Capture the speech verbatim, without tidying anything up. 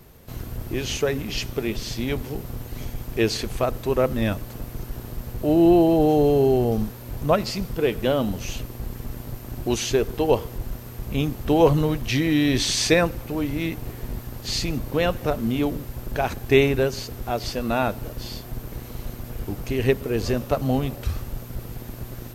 Isso é expressivo, esse faturamento. O... Nós empregamos o setor em torno de cento e cinquenta mil carteiras assinadas, o que representa muito.